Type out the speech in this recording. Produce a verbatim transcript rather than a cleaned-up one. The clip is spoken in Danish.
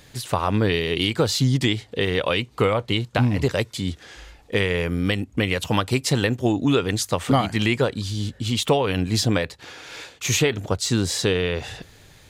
for ham øh, ikke at sige det, øh, og ikke gøre det, der mm. er det rigtige. Øh, men, men jeg tror, man kan ikke tage landbruget ud af Venstre, fordi Nej. det ligger i, i historien, ligesom at Socialdemokratiets øh,